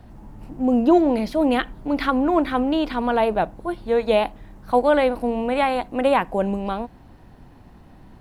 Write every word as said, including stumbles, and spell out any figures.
มึงยุ่งไงช่วงเนี้ยมึงทำนู่นทำนี่ทำอะไรแบบโอ๊ยเยอะแยะเขาก็เลยคงไม่ได้ไม่ได้อยากกวนมึงมั้ง